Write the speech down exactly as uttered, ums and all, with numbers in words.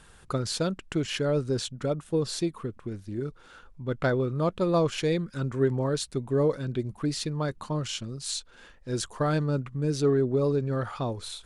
consent to share this dreadful secret with you, but I will not allow shame and remorse to grow and increase in my conscience, as crime and misery will in your house.